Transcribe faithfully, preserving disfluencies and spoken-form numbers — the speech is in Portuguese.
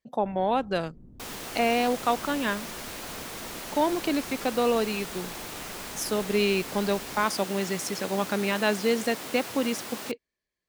Incomoda é o calcanhar. Como que ele fica dolorido sobre quando eu faço algum exercício, alguma caminhada, às vezes é até por isso, porque